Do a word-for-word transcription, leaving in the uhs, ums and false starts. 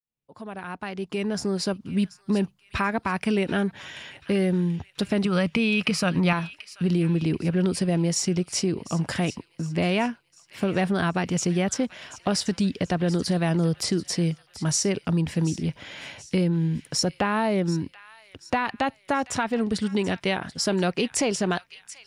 kommer der arbejde igen og sådan noget, så vi men pakker bare kalenderen. Øhm, så fandt jeg ud af, at det er ikke sådan, jeg vil leve mit liv. Jeg bliver nødt til at være mere selektiv omkring, hvad jeg for, hvad for noget arbejde jeg siger ja til. Også fordi, at der bliver nødt til at være noget tid til mig selv og min familie. Øhm, så der, øhm, der, der, der træffede jeg nogle beslutninger der, som nok ikke talte så meget